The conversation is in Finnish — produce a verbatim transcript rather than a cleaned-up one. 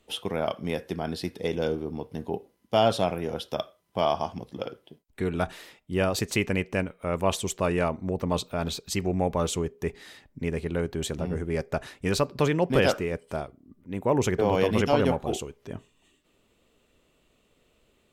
obscurea miettimään, niin sit ei löydy, mutta niin kuin pääsarjoista päähahmot löytyy. Kyllä, ja sitten siitä niiden vastustajia, muutama äänes sivu Mobile Suite, niitäkin löytyy sieltä mm. aika hyvin, että niitä saa tosi nopeasti, niitä... että niin kuin alussakin tuntuu, että on tosi paljon joku... Mobile Suitea.